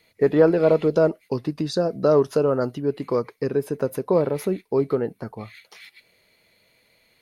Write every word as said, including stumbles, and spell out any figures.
Herrialde garatuetan, otitisa da haurtzaroan antibiotikoak errezetatzeko arrazoi ohikoenetakoa.